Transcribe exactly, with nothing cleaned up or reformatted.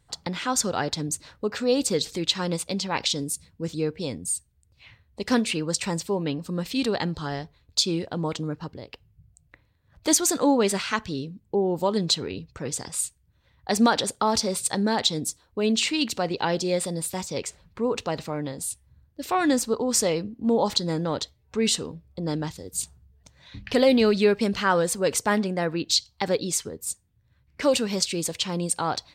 and household items were created through China's interactions with Europeans. The country was transforming from a feudal empire to a modern republic. This wasn't always a happy or voluntary process. As much as artists and merchants were intrigued by the ideas and aesthetics brought by the foreigners, the foreigners were also, more often than not, brutal in their methods. Colonial European powers were expanding their reach ever eastwards. Cultural histories of Chinese art